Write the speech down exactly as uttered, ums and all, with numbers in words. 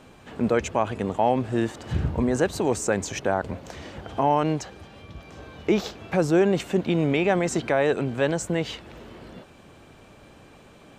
im deutschsprachigen Raum hilft, um ihr Selbstbewusstsein zu stärken. Und ich persönlich finde ihn megamäßig geil und wenn es nicht